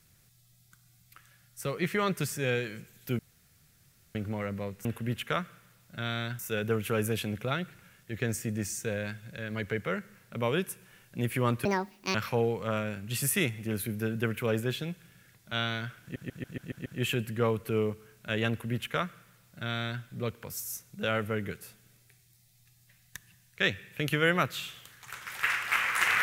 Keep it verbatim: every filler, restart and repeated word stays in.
So if you want to uh, to think more about Kubiczka, uh, it's, uh, the virtualization Clang, you can see this uh, uh, my paper about it. And if you want to know uh, how uh, G C C deals with the, the virtualization, uh, you, you, you should go to uh, Jan Kubiczka uh, blog posts. They are very good. Okay, thank you very much.